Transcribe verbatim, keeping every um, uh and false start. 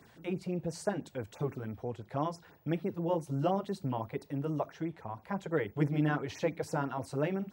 eighteen percent of total imported cars, making it the world's largest market in the luxury car category. With me now is Sheikh Ghassan Al Suleiman,